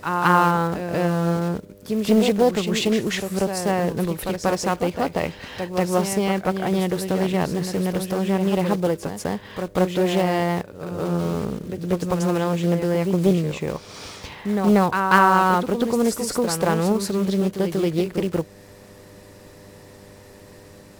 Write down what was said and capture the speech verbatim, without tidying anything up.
A tím, tím, že bylo propuštěný už v roce, nebo v těch padesátých letech, tak vlastně pak ani nedostali žádný, si nedostali žádný rehabilitace, protože by to pak znamenalo, že nebyli jako vinní, že jo. No, no a, a pro tu komunistickou stranu samozřejmě tyhle ty lidi, kteří pro